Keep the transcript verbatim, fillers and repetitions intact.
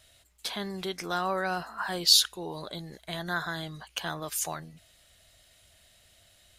Attended Laura High School in Anaheim, California.